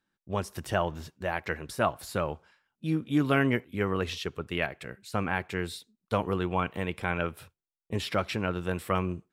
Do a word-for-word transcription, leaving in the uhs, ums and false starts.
wants to tell the, the actor himself. So you you learn your, your relationship with the actor. Some actors don't really want any kind of instruction other than from